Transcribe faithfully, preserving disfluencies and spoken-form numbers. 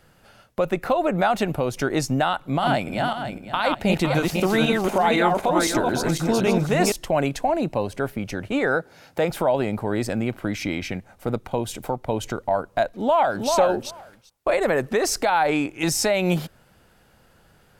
But the COVID mountain poster is not mine. mine. I painted the three prior posters, including this twenty twenty poster featured here. Thanks for all the inquiries and the appreciation for the poster for poster art at large. large. So, wait a minute. This guy is saying